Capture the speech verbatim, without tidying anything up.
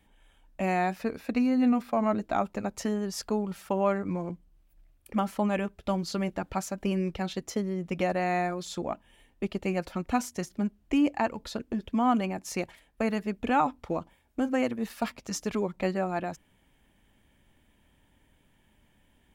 Eh, för, för det är ju någon form av lite alternativ skolform och man fångar upp de som inte har passat in kanske tidigare och så. Vilket är helt fantastiskt. Men det är också en utmaning att se vad är det vi är bra på. Men vad är det vi faktiskt råkar göra.